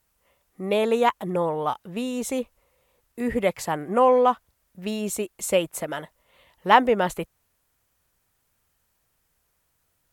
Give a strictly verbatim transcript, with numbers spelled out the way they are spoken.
neljä nolla viisi yhdeksän nolla viisi seitsemän. Lämpimästi